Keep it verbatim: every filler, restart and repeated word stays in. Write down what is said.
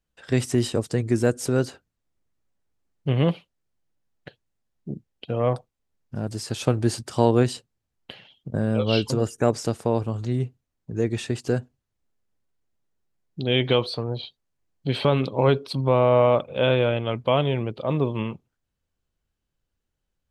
richtig auf den gesetzt wird. Mhm. Ja, Ja, das ist ja schon ein bisschen traurig, äh, das weil schon. sowas gab es davor auch noch nie in der Geschichte. Nee, gab's noch nicht. Wir fanden, heute war er ja in Albanien mit anderen